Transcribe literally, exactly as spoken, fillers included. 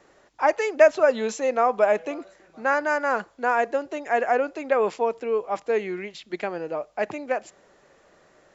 I think that's what you say now, but I think nah nah nah nah. I don't think I I don't think that will fall through after you reach become an adult. I think that's